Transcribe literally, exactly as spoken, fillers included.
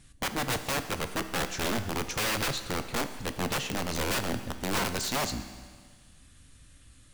What would have thought of a football trainer who would try best to account for the condition of his eleven at the end of the season?